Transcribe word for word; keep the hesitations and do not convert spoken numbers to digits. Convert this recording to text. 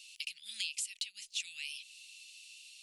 I can only accept it with joy.